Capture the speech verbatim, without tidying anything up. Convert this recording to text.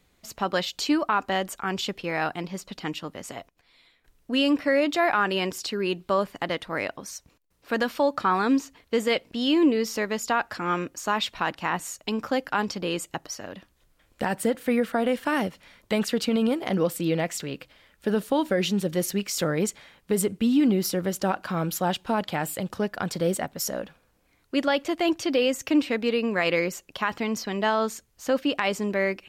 published two op-eds on Shapiro and his potential visit. We encourage our audience to read both editorials. For the full columns, visit bunewsservice.com slash podcasts and click on today's episode. That's it for your Friday Five. Thanks for tuning in, and we'll see you next week. For the full versions of this week's stories, visit bunewsservice.com slash podcasts and click on today's episode. We'd like to thank today's contributing writers, Catherine Swindells, Sophie Eisenberg,